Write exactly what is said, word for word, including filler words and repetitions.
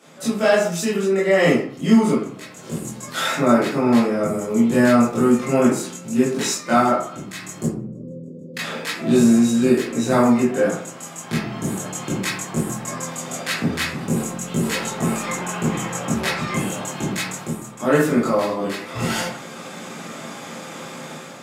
Two fastest receivers in the game. Use them. Like, come on, y'all, man. We down three points. Get the stop. This is, this is it. This is how we get there. Oh, they finna call, like.